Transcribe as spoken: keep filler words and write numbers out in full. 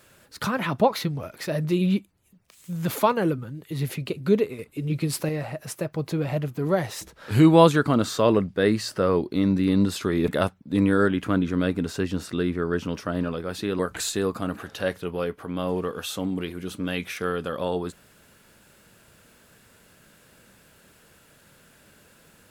It's kind of how boxing works. And the the fun element is if you get good at it and you can stay a, a step or two ahead of the rest. Who was your kind of solid base, though, in the industry? At, in your early twenties, you're making decisions to leave your original trainer. Like, I see a work still kind of protected by a promoter or somebody who just makes sure they're always...